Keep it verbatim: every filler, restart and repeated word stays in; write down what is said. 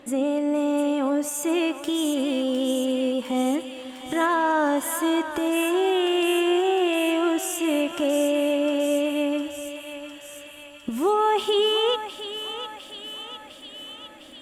ज़िले उसकी है रास्ते उसके, वो ही